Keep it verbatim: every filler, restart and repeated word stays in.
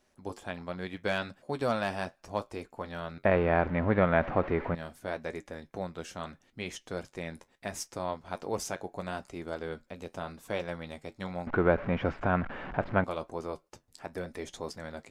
botrányban, ügyben. Hogyan lehet hatékonyan eljárni, hogyan lehet hatékonyan felderíteni, hogy pontosan mi is történt, ezt a hát országokon átívelő egyáltalán fejleményeket nyomon követni, és aztán hát megalapozott hát döntést hozni önök